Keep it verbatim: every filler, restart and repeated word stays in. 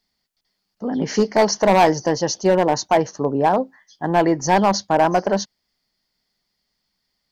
Planifica els treballs de gestió de l'espai fluvial analitzant els paràmetres